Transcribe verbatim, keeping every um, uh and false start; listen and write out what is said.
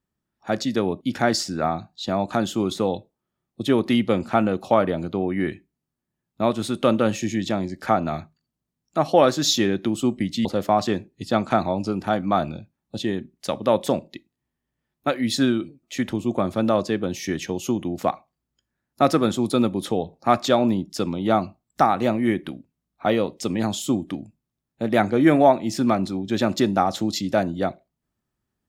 还记得我一开始啊想要看书的时候，我记得我第一本看了快两个多月，然后就是断断续续这样一直看啊。那后来是写了读书笔记，我才发现诶这样看好像真的太慢了，而且找不到重点。那于是去图书馆翻到这本雪球速读法。那这本书真的不错，它教你怎么样大量阅读，还有怎么样速读，两个愿望一次满足，就像健达出奇蛋一样。